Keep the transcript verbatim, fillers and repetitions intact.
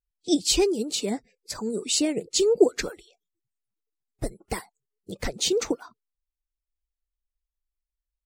一千年前曾有仙人经过这里。笨蛋，你看清楚了。